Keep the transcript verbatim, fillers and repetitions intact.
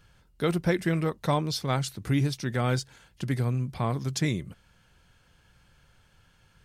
Go to patreon.com slash the prehistory guys to become part of the team.